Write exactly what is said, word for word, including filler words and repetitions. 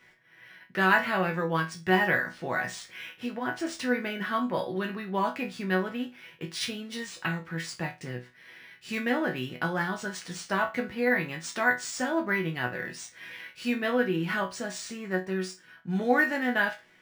God, however, wants better for us. He wants us to remain humble. When we walk in humility, it changes our perspective. Humility allows us to stop comparing and start celebrating others. Humility helps us see that there's more than enough